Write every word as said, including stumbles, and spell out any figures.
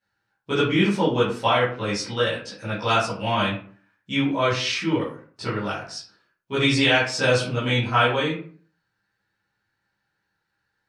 With a beautiful wood fireplace lit and a glass of wine, you are sure to relax. With easy access from the main highway,